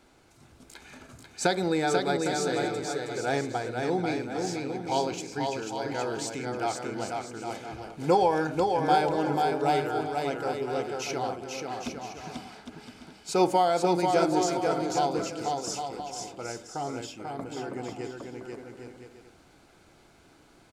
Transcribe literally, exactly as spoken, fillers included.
Secondly, I would Secondly, like to say, like to say that I am by no means a polished preacher like our esteemed Doctor Lent, nor, nor am I a wonderful writer like our beloved Sean. So far, I've so only far, done this in college, college, college, but I promise you, we're going to get